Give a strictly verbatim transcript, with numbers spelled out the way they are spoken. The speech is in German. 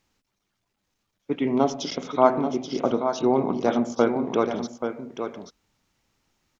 Für dynastische Fragen liegt die Adoption und deren Folgen bedeutungsvoll.